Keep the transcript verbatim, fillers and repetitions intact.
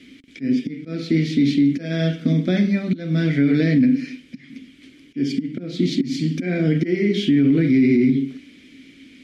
Qu'est-ce qui passe ici si tard, compagnon de la Majolaine? Qu'est-ce qui passe ici si tard, gai sur le gué?